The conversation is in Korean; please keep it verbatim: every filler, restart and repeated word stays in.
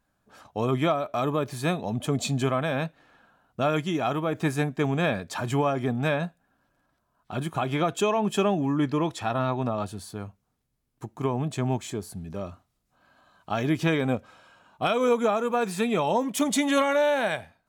어, 여기 아, 아르바이트생 엄청 친절하네. 나 여기 아르바이트생 때문에 자주 와야겠네. 아주 가게가 쩌렁쩌렁 울리도록 자랑하고 나가셨어요. 부끄러움은 제 몫이었습니다. 아, 이렇게 해야겠네요. 아이고, 여기 아르바이트생이 엄청 친절하네.